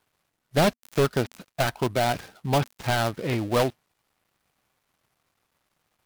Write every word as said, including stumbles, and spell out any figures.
That circus acrobat must have a well